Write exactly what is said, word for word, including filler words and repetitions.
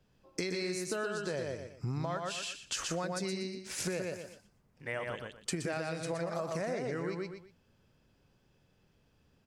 It is Thursday, March twenty-fifth. Nailed it. twenty twenty-one. Okay, here we go.